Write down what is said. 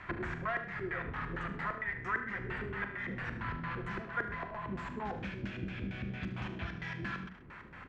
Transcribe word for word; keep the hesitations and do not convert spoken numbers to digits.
Friendship, it's a tiny agreement. It's moving off the scope.